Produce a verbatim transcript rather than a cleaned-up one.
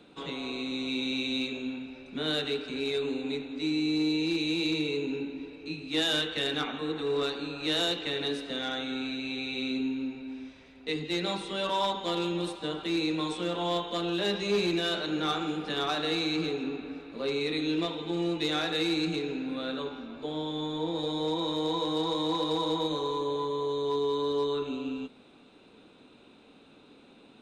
مالك يوم الدين إياك نعبد وإياك نستعين اهدنا الصراط المستقيم صراط الذين أنعمت عليهم غير المغضوب عليهم ولا الضالين